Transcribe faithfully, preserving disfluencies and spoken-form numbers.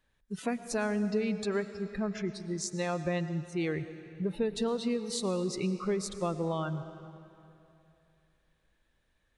The facts are indeed directly contrary to this now abandoned theory. The fertility of the soil is increased by the lime.